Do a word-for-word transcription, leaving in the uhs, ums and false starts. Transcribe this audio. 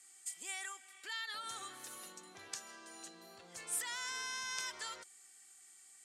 Nie rób planów.